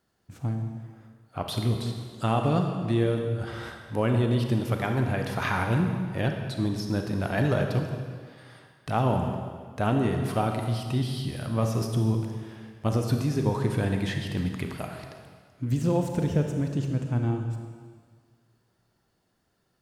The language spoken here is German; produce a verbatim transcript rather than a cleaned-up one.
Absolut. Aber wir wollen hier nicht in der Vergangenheit verharren, ja? Zumindest nicht in der Einleitung. Darum, Daniel, frage ich dich, was hast du, was hast du diese Woche für eine Geschichte mitgebracht? Wie so oft, Richard, möchte ich mit einer